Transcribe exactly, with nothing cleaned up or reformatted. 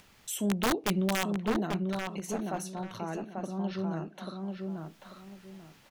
Son dos est noir brunâtre et sa face ventrale brun jaunâtre.